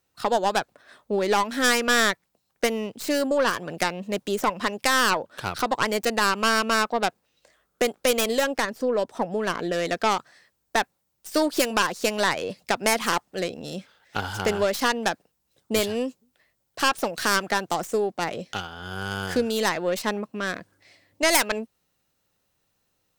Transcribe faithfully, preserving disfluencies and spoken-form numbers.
เขาบอกว่าแบบโหยร้องไห้มากเป็นชื่อมู่หลานเหมือนกันในปีสองพันเก้าเขาบอกอันนี้จะดราม่ามากว่าแบบเป็นไปเน้นเรื่องการสู้รบของมู่หลานเลยแล้วก็แบบสู้เคียงบ่าเคียงไหล่กับแม่ทัพอะไรอย่างงี้เป็นเวอร์ชั่นแบบเน้นภาพสงครามการต่อสู้ไปคือมีหลายเวอร์ชั่นมากๆนี่แหละมัน